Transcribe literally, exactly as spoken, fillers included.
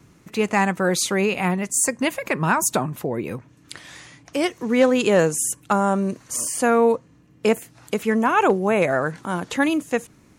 fiftieth anniversary, and it's a significant milestone for you. It really is. Um, so if if you're not aware, uh, turning fifty